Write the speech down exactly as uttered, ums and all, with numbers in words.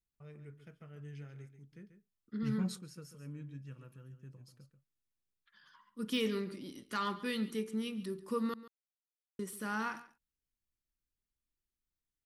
le préparer déjà à l'écouter. Mmh. Je pense que ça serait mieux de dire la vérité dans ce cas. Ok, donc tu as un peu une technique de comment c'est ça.